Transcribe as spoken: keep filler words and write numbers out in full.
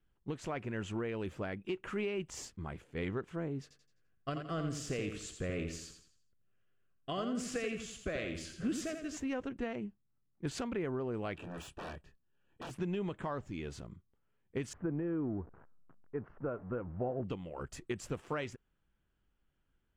looks like an Israeli flag. It creates, my favorite phrase, an unsafe space. Unsafe space. Who said this the other day? It's somebody I really like and respect. It's the new McCarthyism. It's the new, it's the, the Voldemort. It's the phrase.